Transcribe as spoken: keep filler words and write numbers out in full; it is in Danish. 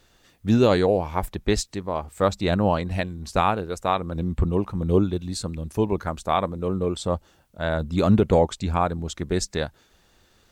videre i år har haft det bedst, det var første januar, inden handlen startede. Der startede man nemlig på nul komma nul, lidt ligesom når en fodboldkamp starter med nul nul, så er uh, de underdogs, de har det måske bedst der.